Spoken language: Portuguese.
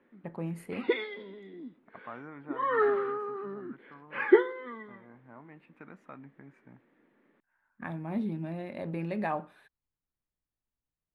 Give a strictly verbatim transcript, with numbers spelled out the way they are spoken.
Pra conhecer. Rapaz, eu já me deixou é, realmente interessado em conhecer. Ah, imagino, é, é bem legal.